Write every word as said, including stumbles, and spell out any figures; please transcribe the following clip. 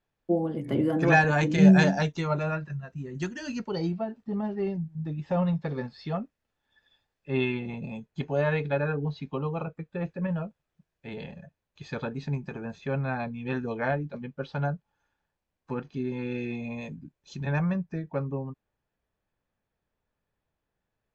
o le está ayudando Claro, bastante hay al que, hay, niño. hay que evaluar alternativas. Yo creo que por ahí va el tema de, de quizás una intervención eh, que pueda declarar algún psicólogo respecto a este menor, eh, que se realice una intervención a nivel de hogar y también personal, porque generalmente cuando